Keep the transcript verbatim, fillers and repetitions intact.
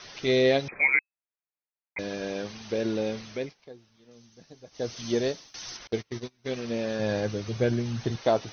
che anche è un bel, un bel casino da capire, perché comunque non è, è bello intricato.